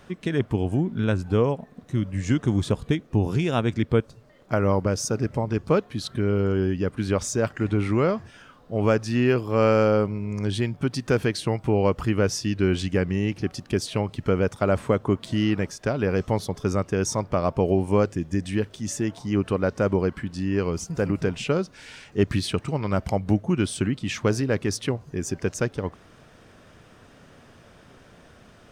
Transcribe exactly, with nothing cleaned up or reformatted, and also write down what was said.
Et quel est pour vous l'as d'or que, du jeu que vous sortez pour rire avec les potes ? Alors, bah, ça dépend des potes, puisqu'il y a plusieurs cercles de joueurs. On va dire, euh, j'ai une petite affection pour euh, Privacy de Gigamic, les petites questions qui peuvent être à la fois coquines, et cetera. Les réponses sont très intéressantes par rapport au vote et déduire qui c'est qui autour de la table aurait pu dire euh, telle ou telle chose. Et puis surtout, on en apprend beaucoup de celui qui choisit la question. Et c'est peut-être ça qui est